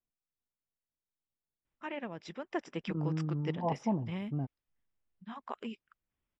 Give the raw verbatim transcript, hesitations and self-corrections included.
彼らは自分たちで曲を作ってうん、あ、るんですそうよね。なんですね。なんか、い